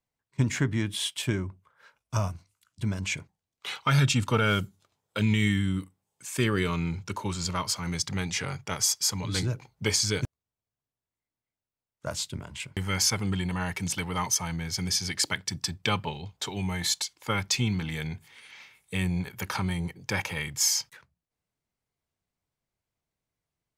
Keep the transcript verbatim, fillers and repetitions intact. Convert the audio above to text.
contributes to uh, dementia. I heard you've got a, a new theory on the causes of Alzheimer's dementia. That's somewhat this linked. Is this is it. That's dementia. Over seven million Americans live with Alzheimer's, and this is expected to double to almost thirteen million in the coming decades.